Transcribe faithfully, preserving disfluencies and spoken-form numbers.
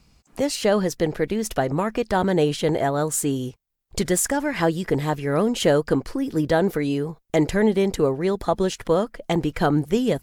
This show has been produced by Market Domination, L L C. To discover how you can have your own show completely done for you and turn it into a real published book and become the